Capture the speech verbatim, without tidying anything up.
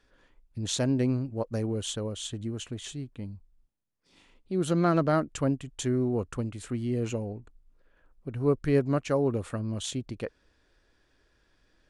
in sending what they were so assiduously seeking. He was a man about twenty-two or twenty-three years old, but who appeared much older from ascetic